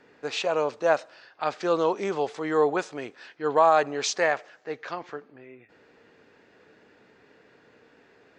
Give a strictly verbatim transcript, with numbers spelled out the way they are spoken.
the shadow of death, I feel no evil, for you are with me. Your rod and your staff, they comfort me.